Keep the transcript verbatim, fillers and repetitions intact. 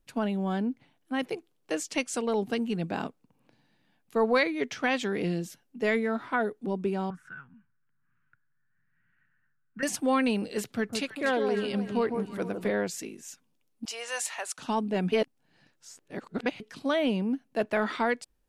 twenty-one, and I think this takes a little thinking about. For where your treasure is, there your heart will be also. This warning is particularly, particularly important, important for the Pharisees. Jesus has called them hypocrites. They claim that their hearts